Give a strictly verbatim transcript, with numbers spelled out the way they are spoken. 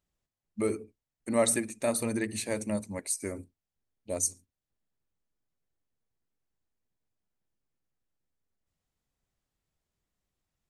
Böyle üniversite bittikten sonra direkt iş hayatına atılmak istiyorum biraz.